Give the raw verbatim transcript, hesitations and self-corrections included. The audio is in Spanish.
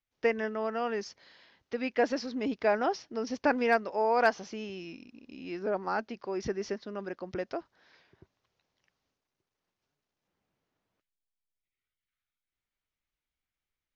telenovelas, te ubicas esos mexicanos, donde se están mirando horas así y es dramático y se dicen su nombre completo.